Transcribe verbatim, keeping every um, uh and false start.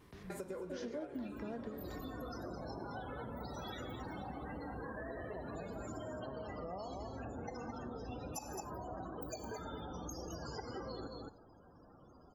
Животные падают.